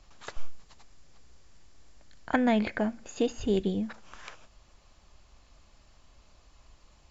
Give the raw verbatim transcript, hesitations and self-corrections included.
анелька все серии